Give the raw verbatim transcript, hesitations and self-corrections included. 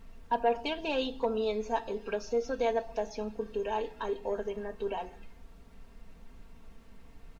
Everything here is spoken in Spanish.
A partir de ahí comienza el proceso de adaptación cultural al orden natural.